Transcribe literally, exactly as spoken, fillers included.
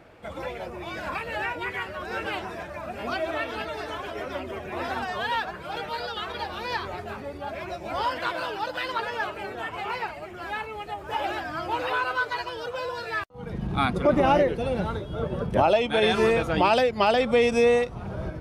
மழை பெய்யுது மழை மழை பெய்யுது